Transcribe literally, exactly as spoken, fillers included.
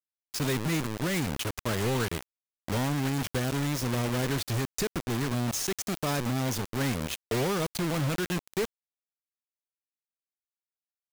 So they've made range a priority. Long-range batteries allow riders to hit typically around sixty-five miles of range, or up to one hundred